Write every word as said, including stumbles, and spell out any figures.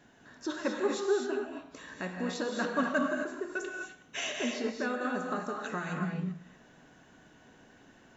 So I pushed her down. I pushed her down. And she fell down and started crying.